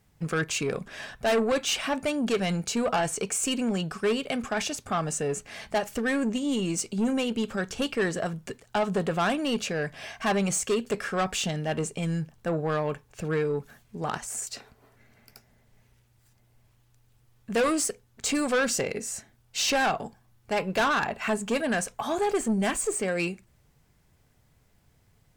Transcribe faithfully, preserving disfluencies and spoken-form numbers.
virtue, by which have been given to us exceedingly great and precious promises, that through these you may be partakers of the, of the divine nature, having escaped the corruption that is in the world through lust. Those two verses show that God has given us all that is necessary